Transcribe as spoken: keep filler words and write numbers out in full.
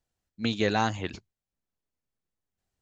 Miguel Ángel.